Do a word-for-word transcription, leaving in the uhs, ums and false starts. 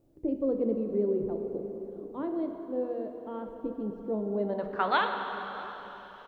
people are going to be really helpful. I went for ass-kicking strong women of colour.